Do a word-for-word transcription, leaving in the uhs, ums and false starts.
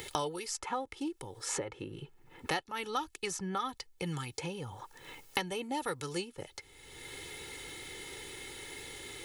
"Always tell people," said he, "that my luck is not in my tail, and they never believe it."